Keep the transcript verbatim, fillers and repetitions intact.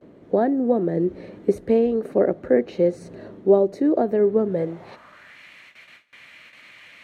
One woman is paying for a purchase while two other women